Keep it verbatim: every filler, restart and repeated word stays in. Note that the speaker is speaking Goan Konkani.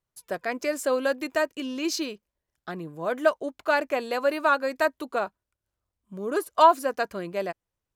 पुस्तकांचेर सवलत दितात इल्लीशी, आनी व्हडलो उपकार केल्लेवरी वागयतात तुका. मूडच ऑफ जाता थंय गेल्यार.